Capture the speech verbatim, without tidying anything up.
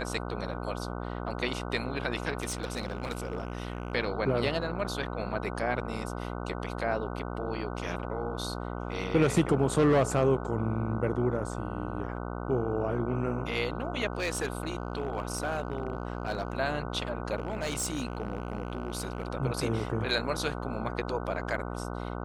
excepto en el almuerzo. Aunque hay gente muy radical que sí lo hace en el almuerzo, ¿verdad? Pero bueno, claro. Ya en el almuerzo es como más de carnes, que pescado, que pollo, que arroz. Eh... Pero así como solo asado con verduras y o alguna. Eh, no, ya puede ser frito, asado, a la plancha, al carbón, ahí sí, como, como tú gustes, ¿verdad? Pero okay, sí, okay. El almuerzo es como más que todo para carnes.